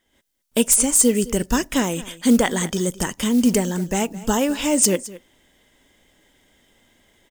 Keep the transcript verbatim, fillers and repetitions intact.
Aksesori terpakai hendaklah diletakkan di dalam beg biohazard.